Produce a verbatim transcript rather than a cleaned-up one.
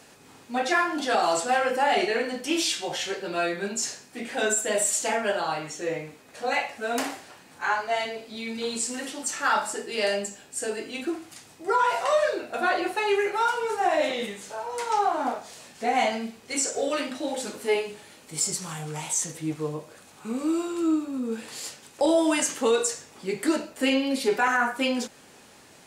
My jam jars, where are they? They're in the dishwasher at the moment because they're sterilising. Collect them, and then you need some little tabs at the end so that you can write on about your favourite marmalades. Ah. Then, this all-important thing, this is my recipe book. Ooh. Always put your good things, your bad things.